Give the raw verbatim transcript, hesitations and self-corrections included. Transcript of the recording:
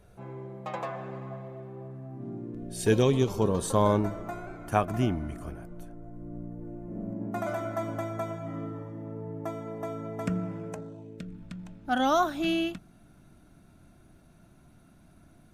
صدای خراسان تقدیم می کند. راه